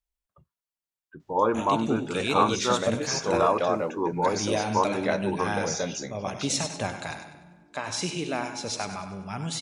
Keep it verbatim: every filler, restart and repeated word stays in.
The boy mumbled a construct, allowed him to avoid responding to her questions. Bahwa disabdakan, kasihilah sesamamu manusia